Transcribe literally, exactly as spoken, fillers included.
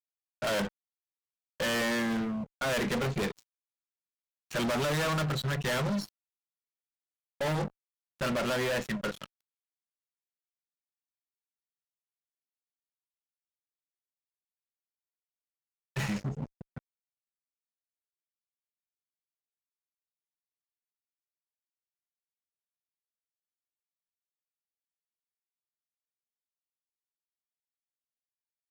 A ver, eh, a ver, ¿qué prefieres? ¿Salvar la vida de una persona que amas o salvar la vida de cien personas?